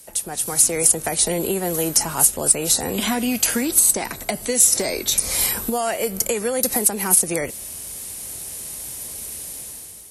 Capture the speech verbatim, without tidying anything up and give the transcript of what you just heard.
Much, much more serious infection and even lead to hospitalization. How do you treat staph at this stage? Well, it, it really depends on how severe it is.